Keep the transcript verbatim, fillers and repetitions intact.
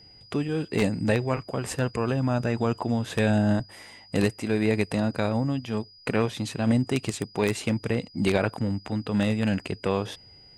tuyo, eh, da igual cuál sea el problema, da igual cómo sea el estilo de vida que tenga cada uno, yo creo sinceramente que se puede siempre llegar a como un punto medio en el que todos